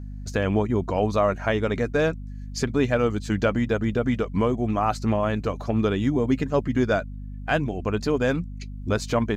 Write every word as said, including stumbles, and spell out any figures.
understand what your goals are and how you're going to get there, simply head over to w w w dot mogul mastermind dot com dot a u where we can help you do that and more. But until then, let's jump in.